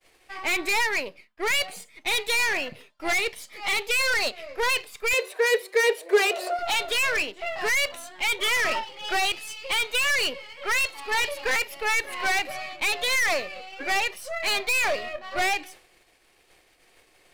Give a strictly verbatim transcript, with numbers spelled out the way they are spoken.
and dairy. Grapes and dairy. Grapes and dairy. Grapes, grapes, grapes, grapes, grapes and dairy. Grapes and dairy. Grapes and dairy. Grapes, grapes, grapes, grapes, grapes and dairy. Grapes and dairy. Grapes